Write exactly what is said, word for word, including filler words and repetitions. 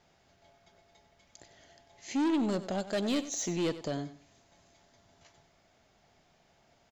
фильмы про конец света